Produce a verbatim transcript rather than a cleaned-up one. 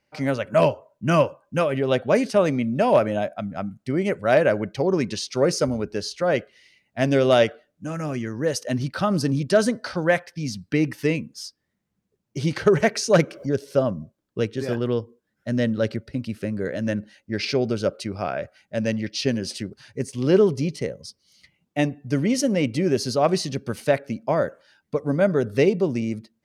I was like, no, no, no. And you're like, why are you telling me no? I mean, I, I'm, I'm doing it right. I would totally destroy someone with this strike. And they're like, no, no, your wrist. And he comes and he doesn't correct these big things. He corrects like your thumb, like just yeah. a little, and then like your pinky finger, and then your shoulders up too high, and then your chin is too, it's little details. And the reason they do this is obviously to perfect the art. But remember, they believed